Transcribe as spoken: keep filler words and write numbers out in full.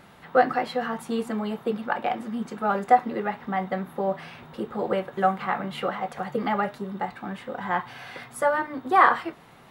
weren't quite sure how to use them, or you're thinking about getting some heated rollers, definitely would recommend them for people with long hair and short hair too. I think they work even better on short hair. So um yeah, I hope